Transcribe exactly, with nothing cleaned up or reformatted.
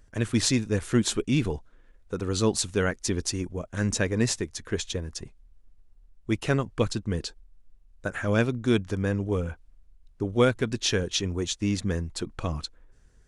And if we see that their fruits were evil, that the results of their activity were antagonistic to Christianity, we cannot but admit that however good the men were, the work of the church in which these men took part